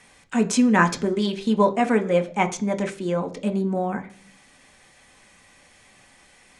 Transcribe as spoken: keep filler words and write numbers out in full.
I do not believe he will ever live at Netherfield any more.